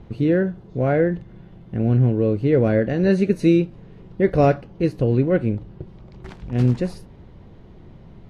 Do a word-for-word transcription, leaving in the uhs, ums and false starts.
here wired and one whole row here wired, and as you can see, your clock is totally working. And just